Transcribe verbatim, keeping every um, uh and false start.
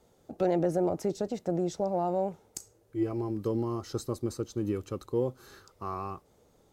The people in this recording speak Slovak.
Úplne bez emócií. Čo ti vtedy išlo hlavou? Ja mám doma šestnásťmesačné dievčatko a